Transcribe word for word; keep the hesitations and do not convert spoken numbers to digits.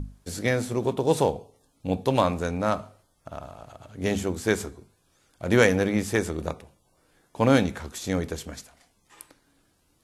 実現することこそ最も安全な原子力政策あるいはエネルギー政策だとこのように確信をいたしました。